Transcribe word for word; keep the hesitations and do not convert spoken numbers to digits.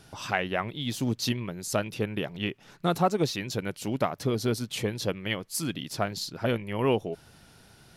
海洋艺术金门三天两夜。那它这个行程的主打特色是全程没有自理餐食，还有牛肉火